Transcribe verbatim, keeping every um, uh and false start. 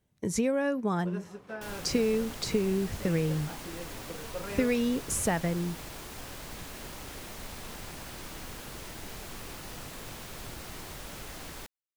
zero one two two three three seven